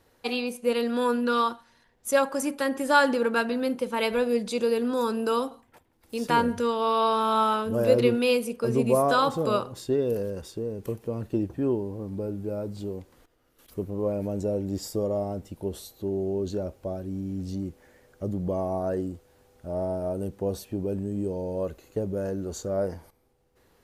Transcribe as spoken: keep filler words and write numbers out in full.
rivedere il mondo. Se ho così tanti soldi, probabilmente farei proprio il giro del mondo. Sì. Intanto Vai due o a, tre Du- mesi a così di Dubai, insomma, stop. sì, sì, proprio anche di più, un bel viaggio. Poi proprio vai a mangiare in ristoranti costosi a Parigi, a Dubai, a- nei posti più belli New York, che bello, sai.